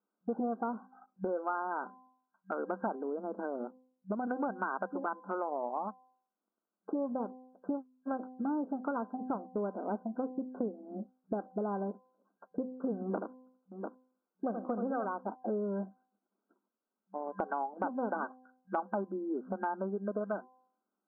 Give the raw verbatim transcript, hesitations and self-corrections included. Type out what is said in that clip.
เท่ๆปะเดว่าเออบัสสันรู้ยังไงเธอแล้วมันไม่เหมือนหมาปัจจุบันเธอหรอคือแบบคือมันไม่ฉันก็รักทั้งสองตัวแต่ว่าฉันก็คิดถึงแบบเวลาเราคิดถึงแบบเหมือนคนที่เรารักอะเออโอ้แต่น้องแบบแบบน้องไปดีอยู่ใช่ไหมไม่ยิ้มไม่ได้แบบ